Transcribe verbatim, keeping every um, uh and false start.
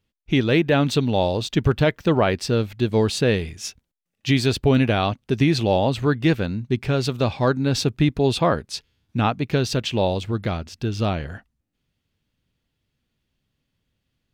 He laid down some laws to protect the rights of divorcees. Jesus pointed out that these laws were given because of the hardness of people's hearts, not because such laws were God's desire.